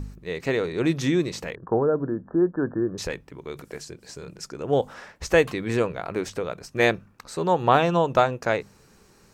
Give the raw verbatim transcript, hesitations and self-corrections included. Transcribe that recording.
えー、キャリアをより自由にしたい、ゴーダブリューティーエイチ を自由にしたいって僕はよくテストするんですけども、したいっていうビジョンがある人がですね、その前の段階、